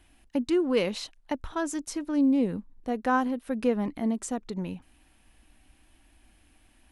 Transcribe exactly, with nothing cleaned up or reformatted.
I do wish I positively knew that God had forgiven and accepted me.